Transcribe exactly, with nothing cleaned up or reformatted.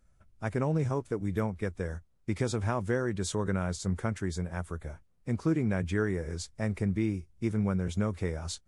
I can only hope that we don't get there, because of how very disorganized some countries in Africa, including Nigeria, is, and can be, even when there's no chaos,